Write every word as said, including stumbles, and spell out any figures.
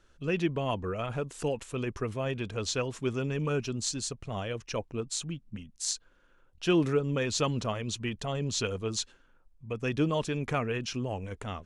Lady Barbara had thoughtfully provided herself with an emergency supply of chocolate sweetmeats. Children may sometimes be time servers, but they do not encourage long accounts.